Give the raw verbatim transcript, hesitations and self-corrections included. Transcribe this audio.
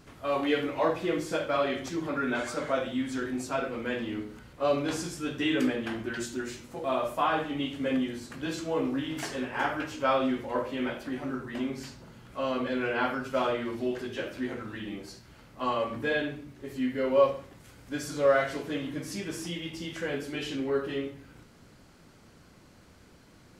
Uh, we have an R P M set value of two hundred, and that's set by the user inside of a menu. Um, this is the data menu. There's, there's uh, five unique menus. This one reads an average value of R P M at three hundred readings um, and an average value of voltage at three hundred readings. Um, then, if you go up, this is our actual thing. You can see the C V T transmission working.